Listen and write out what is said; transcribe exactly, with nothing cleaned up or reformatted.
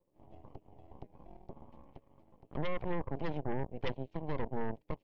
안녕하세요. 공개시고 유자시 시청자 여러분,